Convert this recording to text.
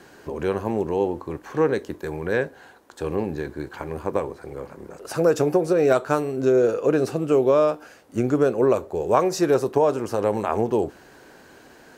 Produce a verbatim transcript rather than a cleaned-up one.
노련함으로 그걸 풀어냈기 때문에 저는 이제 그게 가능하다고 생각을 합니다. 상당히 정통성이 약한 이제 어린 선조가 임금에 올랐고 왕실에서 도와줄 사람은 아무도